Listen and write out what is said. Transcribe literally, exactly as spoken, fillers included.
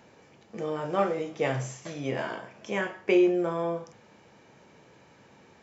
no lah not really kiasi lah kia pain lor